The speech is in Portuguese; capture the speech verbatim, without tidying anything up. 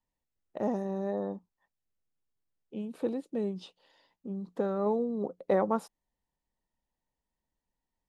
É, infelizmente. Então, é uma